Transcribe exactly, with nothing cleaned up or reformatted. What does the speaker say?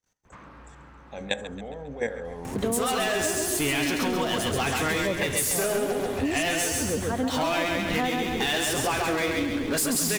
I'm never more aware of... It's not as theatrical as a factory, it's still as hard-hitting as a factory. Let's